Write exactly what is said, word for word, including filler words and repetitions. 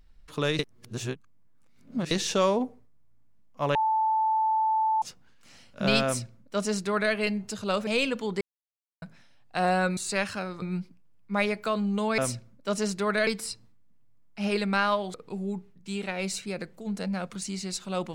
gelezen. Dus het is zo. Alleen... Niet. Uh, dat is door daarin te geloven. Een heleboel dingen um, zeggen. Maar je kan nooit... Um, dat is door daar niet helemaal hoe die reis via de content nou precies is gelopen.